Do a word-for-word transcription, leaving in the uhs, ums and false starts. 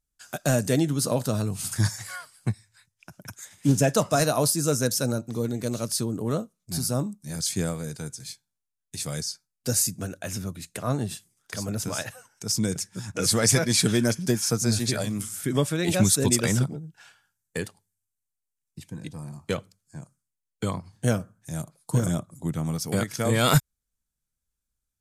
Äh, Danny, du bist auch da, hallo. Ihr seid doch beide aus dieser selbsternannten goldenen Generation, oder? Ja. Zusammen? Er ist vier Jahre älter als ich. Ich weiß. Das sieht man also wirklich gar nicht. Kann das, man das, das mal... Das ist nett. Also ich weiß jetzt nicht, für wen das jetzt tatsächlich ein... Für immer für den ich Gast. Ich muss kurz einhaken. Älter? Ich bin älter, ja. Ja. Ja. Ja. Ja. Ja. Cool. Ja. Gut, haben wir das auch ja. geklappt. Ja.